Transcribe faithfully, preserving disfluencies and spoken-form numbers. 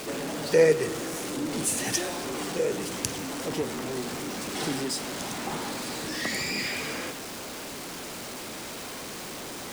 Dead. It's dead. Dead. Okay. Do this.